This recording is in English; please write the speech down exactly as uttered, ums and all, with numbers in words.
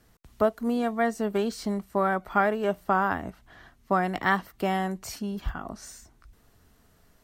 Book me a reservation for a party of five for an Afghan tea house.